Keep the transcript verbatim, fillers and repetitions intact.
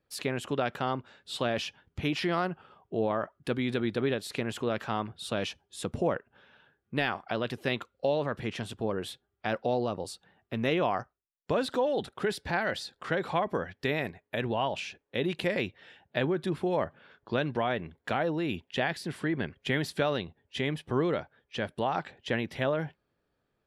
scannerschool.com slash Patreon or w w w dot scannerschool.com slash support. Now, I'd like to thank all of our Patreon supporters at all levels, and they are Buzz Gold, Chris Paris, Craig Harper, Dan, Ed Walsh, Eddie K, Edward Dufour, Glenn Bryden, Guy Lee, Jackson Freeman, James Felling, James Peruta, Jeff Block, Jenny Taylor,